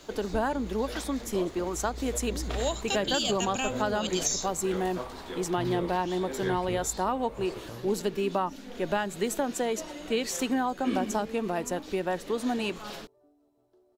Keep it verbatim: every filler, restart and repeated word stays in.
Tur bērnu drošas un cieņpilnas attiecības tikai tad domāt par kādām riska pazīmēm. Izmaiņām bērna emocionālajā stāvoklī, uzvedībā. Ja bērns distancējas, tie ir signāli, kam vecākiem vajadzētu pievērst uzmanību.